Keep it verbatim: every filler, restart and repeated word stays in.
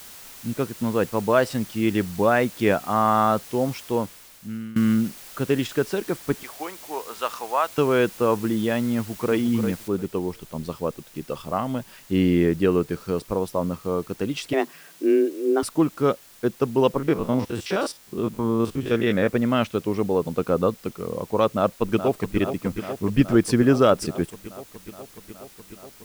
м, как это назвать, побасенки или байки о том, что м, католическая церковь потихоньку захватывает а, влияние в Украине, вплоть до того, что там захватывают какие-то храмы и делают их э, с православных э, католическими. М, Насколько это было проблема? Потому что сейчас, э, спустя время, я понимаю, что это уже была там такая, да, такая аккуратная подготовка перед таким битвой цивилизаций. То есть